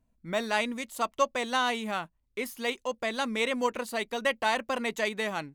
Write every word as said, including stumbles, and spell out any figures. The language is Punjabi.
ਮੈਂ ਲਾਈਨ ਵਿੱਚ ਸਭ ਤੋਂ ਪਹਿਲਾਂ ਆਈ ਹਾਂ, ਇਸ ਲਈ ਉਹ ਪਹਿਲਾਂ ਮੇਰੇ ਮੋਟਰਸਾਈਕਲ ਦੇ ਟਾਇਰ ਭਰਨੇ ਚਾਹੀਦੇ ਹਨ।